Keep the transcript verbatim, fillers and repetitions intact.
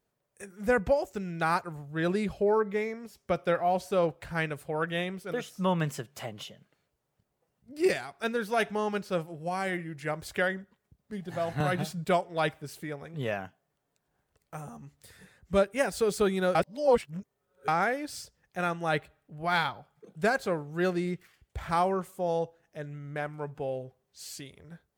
they're both not really horror games, but they're also kind of horror games. And there's moments of tension. Yeah, and there's like moments of, why are you jump scaring me, developer? I just don't like this feeling. Yeah. Um, but yeah, so so you know, eyes, and I'm like, wow, that's a really powerful and memorable scene.